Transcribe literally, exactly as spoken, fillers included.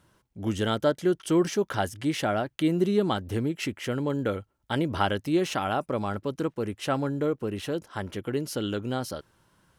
गुजरातांतल्यो चडश्यो खाजगी शाळा केंद्रीय माध्यमीक शिक्षण मंडळ आनी भारतीय शाळा प्रमाणपत्र परीक्षा मंडळ परिशद हांचेकडेन संलग्न आसात.